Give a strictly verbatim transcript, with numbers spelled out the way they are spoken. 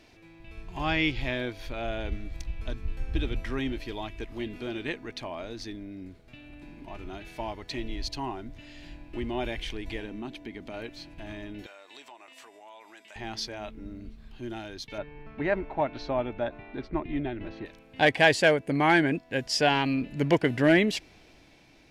I have um, a bit of a dream, if you like, that when Bernadette retires in, I don't know, five or ten years' time, we might actually get a much bigger boat and uh, live on it for a while and rent the house out, and who knows, but we haven't quite decided that. It's not unanimous yet. Okay, so at the moment it's um, the Book of Dreams.